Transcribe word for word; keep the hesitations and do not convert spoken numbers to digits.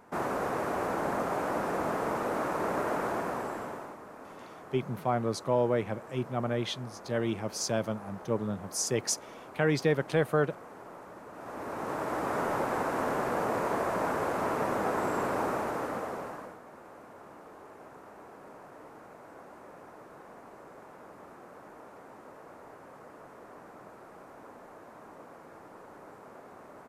Beaten finalists Galway have eight nominations, Derry have seven and Dublin have six. Kerry's David Clifford.